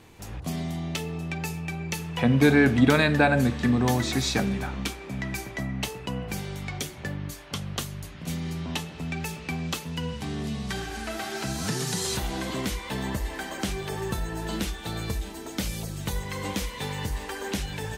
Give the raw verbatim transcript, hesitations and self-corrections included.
밴드를 밀어낸다는 느낌으로 실시합니다.